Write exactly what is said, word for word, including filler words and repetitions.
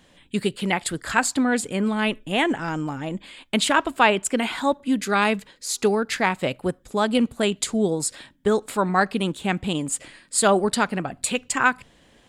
You could connect with customers inline and online. And Shopify, it's going to help you drive store traffic with plug-and-play tools built for marketing campaigns. So we're talking about TikTok,